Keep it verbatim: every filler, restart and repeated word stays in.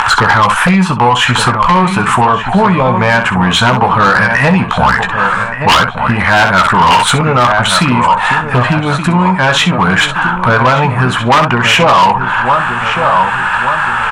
asked her how feasible she supposed it for a poor young man to resemble her at any point, but he had, after all, soon enough perceived that he was doing as she wished by letting his wonder show